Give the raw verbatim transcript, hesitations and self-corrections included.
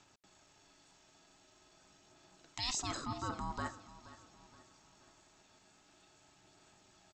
Песня Хуба-Буба.